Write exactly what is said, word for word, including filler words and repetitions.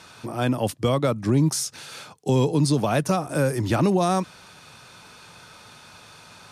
ein auf Burger, Drinks und so weiter. Im Januar